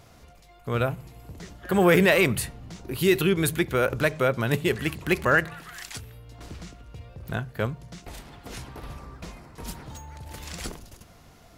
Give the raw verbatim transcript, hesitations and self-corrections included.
Guck mal da. Guck mal, wo er hin aimt. Hier drüben ist Blackbird, Blackbird, meine hier, Blick, Blackbird. Na, komm.